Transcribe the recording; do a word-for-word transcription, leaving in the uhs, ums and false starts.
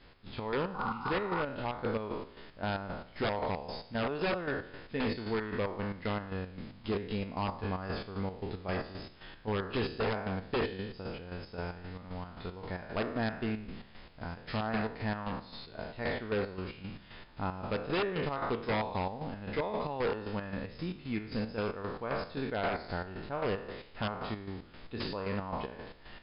tutorial. And today we're going to talk about uh, draw calls. Now there's other things to worry about when you're trying to get a game optimized for mobile devices, or just having efficient, such as uh, you're going to want to look at light mapping, uh, triangle counts, uh, texture resolution. Uh, but today we're going to talk about draw call, and a draw call is when a C P U sends out a request to the graphics card to tell it how to display an object.